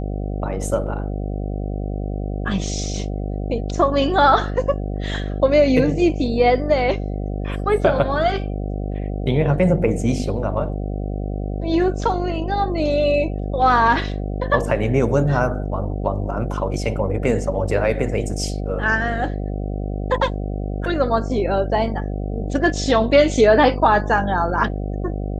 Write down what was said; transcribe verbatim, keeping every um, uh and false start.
白色吧。哎呀，你聪明哦，我没有游戏体验呢，为什么呢？因为它变成北极熊了啊！你又聪明哦你，哇！我猜你没有问他往往南跑一千公里会变成什么，我觉得它会变成一只企鹅啊！为什么企鹅在哪？这个熊变企鹅太夸张了啦！